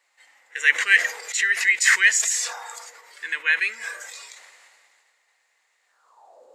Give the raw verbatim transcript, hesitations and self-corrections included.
is I put two or three twists in the webbing.